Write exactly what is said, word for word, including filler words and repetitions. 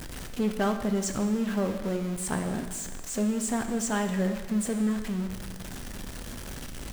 He felt that his only hope lay in silence, so he sat beside her and said nothing.